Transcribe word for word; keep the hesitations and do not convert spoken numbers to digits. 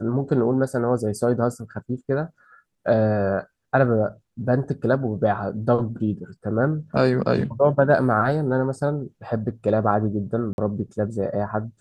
ممكن نقول مثلا هو زي سايد هاسل خفيف كده. آه انا ب- بنتج كلاب وببيعها دوج بريدر، تمام. ايوه ايوه. الموضوع بدأ معايا ان انا مثلا بحب الكلاب عادي جدا، بربي كلاب زي اي حد.